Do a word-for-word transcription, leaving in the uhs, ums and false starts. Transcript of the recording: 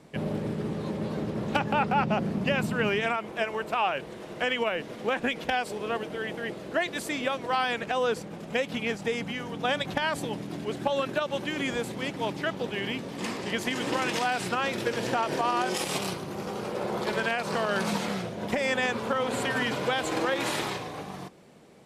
Yes, really, and I'm and we're tied. Anyway, Landon Cassill to number thirty-three. Great to see young Ryan Ellis making his debut. Landon Cassill was pulling double duty this week, well, triple duty, because he was running last night, finished top five in the NASCAR K and N Pro Series West race.